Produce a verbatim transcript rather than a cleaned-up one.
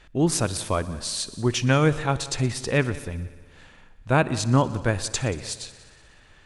all-satisfiedness, which knoweth how to taste everything, that is not the best taste.